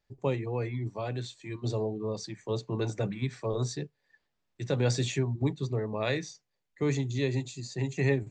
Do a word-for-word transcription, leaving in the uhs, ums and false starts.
acompanhou aí vários filmes ao longo da nossa infância, pelo menos da minha infância, e também assistiu muitos normais, que hoje em dia a gente, se a gente rever